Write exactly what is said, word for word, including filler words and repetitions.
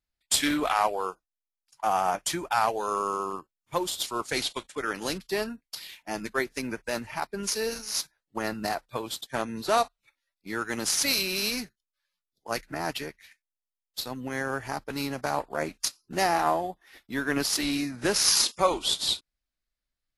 to our uh, to our posts for Facebook, Twitter, and LinkedIn. And the great thing that then happens is when that post comes up, you're going to see, like magic, somewhere happening about right now, you're going to see this post.